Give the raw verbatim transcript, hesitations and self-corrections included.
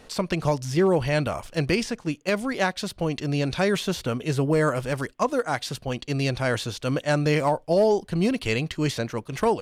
something called zero handoff. And basically every access point in the entire system is aware of every other access point in the entire system, and they are all communicating to a central controller.